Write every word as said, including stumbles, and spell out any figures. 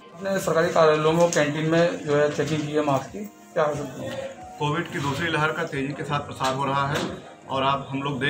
अपने सरकारी कार्यालयों में कैंटीन में जो है चेकिंग की है मास्क की, क्या हो सकती है। कोविड की दूसरी लहर का तेजी के साथ प्रसार हो रहा है और आप हम लोग देख